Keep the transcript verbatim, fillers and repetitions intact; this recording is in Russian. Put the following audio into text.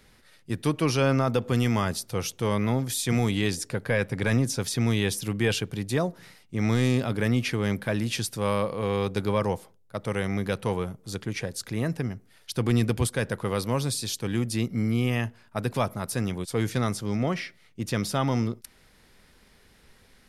И тут уже надо понимать то, что ну, всему есть какая-то граница, всему есть рубеж и предел, и мы ограничиваем количество э, договоров, которые мы готовы заключать с клиентами, чтобы не допускать такой возможности, что люди неадекватно оценивают свою финансовую мощь и тем самым